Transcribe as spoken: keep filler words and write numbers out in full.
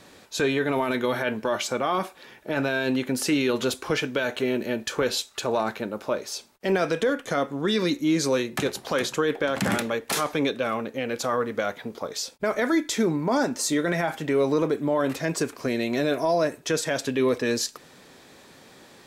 So you're going to want to go ahead and brush that off, and then you can see you'll just push it back in and twist to lock into place. And now the dirt cup really easily gets placed right back on by popping it down, and it's already back in place. Now every two months you're going to have to do a little bit more intensive cleaning, and it all it just has to do with is